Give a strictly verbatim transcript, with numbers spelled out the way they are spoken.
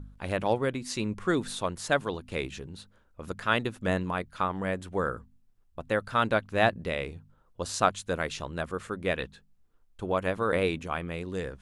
I had already seen proofs on several occasions of the kind of men my comrades were, but their conduct that day was such that I shall never forget it, to whatever age I may live.